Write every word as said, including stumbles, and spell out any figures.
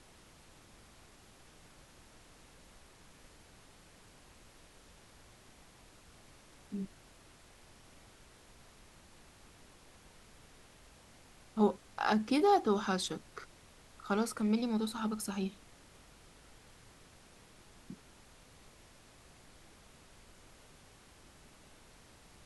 هو اكيد هتوحشك. خلاص كملي موضوع صحابك صحيح.